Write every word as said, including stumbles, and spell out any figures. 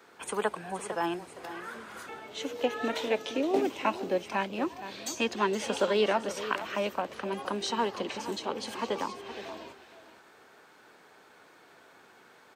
احسبوا لكم هو سبعين. شوفوا كيف مرة كيوت. هاخده التالية، هي طبعا لسه صغيرة بس حيقعد كمان كم شهر تلبس ان شاء الله. شوف حتى ده